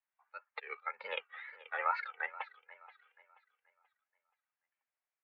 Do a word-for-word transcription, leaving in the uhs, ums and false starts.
っていう感じになりますかね。